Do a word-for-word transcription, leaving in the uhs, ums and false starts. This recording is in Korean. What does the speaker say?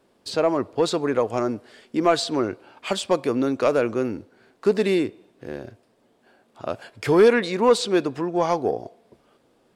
사람을 벗어버리라고 하는 이 말씀을 할 수밖에 없는 까닭은 그들이 예, 교회를 이루었음에도 불구하고